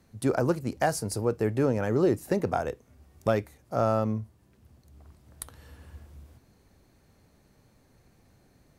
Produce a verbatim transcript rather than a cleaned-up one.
do, I look at the essence of what they're doing and I really think about it. Like, um,